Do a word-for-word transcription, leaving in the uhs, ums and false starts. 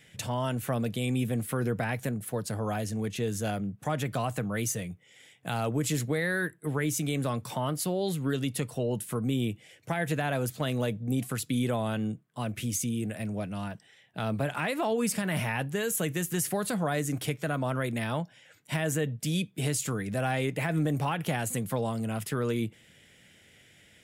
ton from a game even further back than Forza Horizon, which is um, Project Gotham Racing, uh, which is where racing games on consoles really took hold for me. Prior to that, I was playing like Need for Speed on on P C and, and whatnot. Um, but I've always kind of had this, like this this Forza Horizon kick that I'm on right now has a deep history that I haven't been podcasting for long enough to really